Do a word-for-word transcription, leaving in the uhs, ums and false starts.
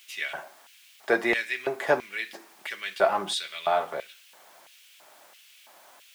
weithiau, dydy e ddim yn cymryd cymaint o amser fel arfer.